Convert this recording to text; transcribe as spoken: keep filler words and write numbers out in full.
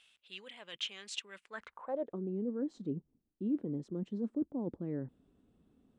he would have a chance to reflect credit on the university, even as much as a football player.